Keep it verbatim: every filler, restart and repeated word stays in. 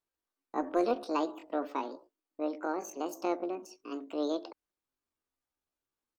A bullet-like profile will cause less turbulence and create